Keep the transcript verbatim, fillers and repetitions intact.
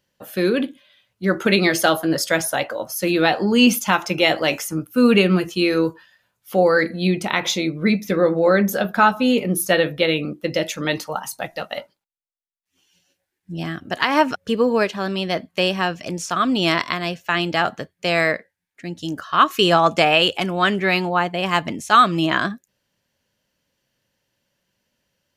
food, you're putting yourself in the stress cycle. So you at least have to get like some food in with you for you to actually reap the rewards of coffee instead of getting the detrimental aspect of it. Yeah. But I have people who are telling me that they have insomnia, and I find out that they're drinking coffee all day and wondering why they have insomnia.